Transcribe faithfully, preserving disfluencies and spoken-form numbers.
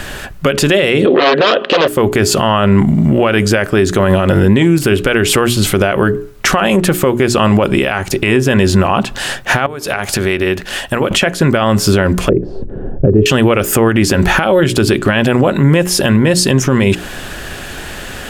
But today, we're not going to focus on what exactly is going on in the news. There's better sources for that. We're trying to focus on what the Act is and is not, how it's activated, and what checks and balances are in place. Additionally, what authorities and powers does it grant, and what myths and misinformation